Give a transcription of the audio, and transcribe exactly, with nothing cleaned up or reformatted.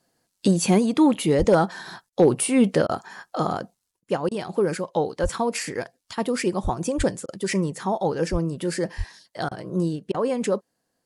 以前一度觉得偶剧的呃表演或者说偶的操持，它就是一个黄金准则，就是你操偶的时候，你就是呃你表演者